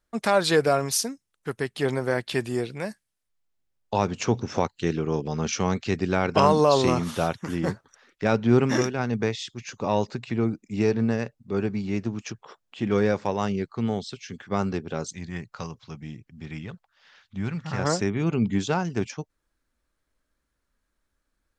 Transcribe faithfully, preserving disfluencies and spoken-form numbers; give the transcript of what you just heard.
tercih eder misin? Köpek yerine veya kedi yerine? Abi çok ufak gelir o bana. Şu an kedilerden Allah Allah. şeyim dertliyim. Ya diyorum böyle hani beş buçuk altı kilo yerine böyle bir yedi buçuk kiloya falan yakın olsa, çünkü ben de biraz iri kalıplı bir biriyim. Diyorum ki ya Aha. seviyorum, güzel de çok